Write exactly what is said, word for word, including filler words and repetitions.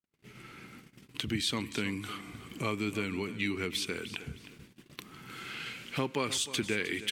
to be something other than what you have said. Help us today